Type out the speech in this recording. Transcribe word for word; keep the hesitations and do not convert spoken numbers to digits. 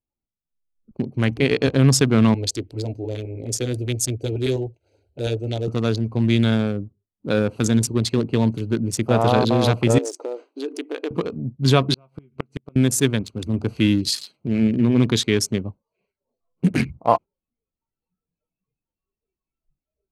Co como é que é? Eu eu não sei bem o nome, mas tipo, por exemplo, em em cenas do vinte e cinco de Abril, eh, do nada toda a gente combina, eh, fazer não sei quantos quiló quilómetros de bicicleta, já já Ah, já ok, fiz isso. ok. Já tipo, é pa já já fui participando nesses eventos, mas nunca fiz, nu nunca cheguei a esse nível. Ah,